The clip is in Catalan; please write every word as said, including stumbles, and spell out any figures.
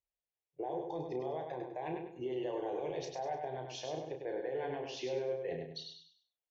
Blau continuava cantant i el llaurador estava tan absort que perdé la noció del temps.